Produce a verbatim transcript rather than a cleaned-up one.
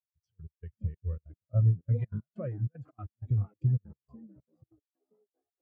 sort of dictate where that. I mean, again, that's right. That's possible. You can, you can,